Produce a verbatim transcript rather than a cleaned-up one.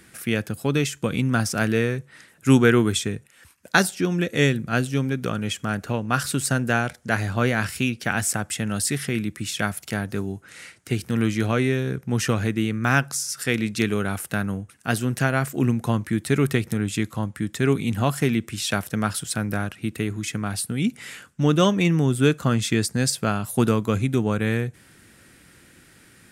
فیت خودش با این مسئله روبرو بشه. از جمله علم، از جمله دانشمندها، مخصوصا در دهه‌های اخیر که عصب شناسی خیلی پیشرفت کرده و تکنولوژی‌های مشاهده مغز خیلی جلو رفتن و از اون طرف علوم کامپیوتر و تکنولوژی کامپیوتر و اینها خیلی پیشرفته، مخصوصا در حیطه هوش مصنوعی، مدام این موضوع کانشیسنس و خودآگاهی دوباره